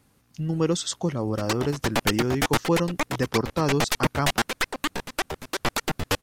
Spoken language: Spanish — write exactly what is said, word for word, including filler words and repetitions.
Numerosos colaboradores del periódico fueron deportados a campo.